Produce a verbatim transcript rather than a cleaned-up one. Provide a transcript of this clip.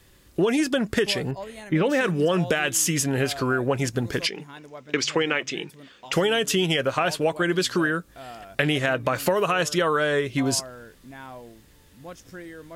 When he's been pitching, he's only had one bad season in his career when he's been pitching. It was twenty nineteen. twenty nineteen, he had the highest walk rate of his career, and he had by far the highest E R A. He was